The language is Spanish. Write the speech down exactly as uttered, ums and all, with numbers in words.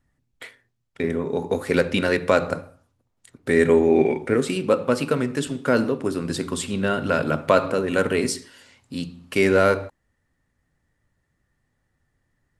pero, o, o gelatina de pata. Pero, pero sí, ba- básicamente es un caldo, pues donde se cocina la, la pata de la res y queda